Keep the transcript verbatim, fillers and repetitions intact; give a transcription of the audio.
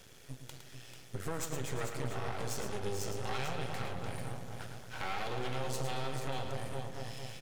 We first need to recognize that it is an ionic compound. How do we know it's an ionic compound?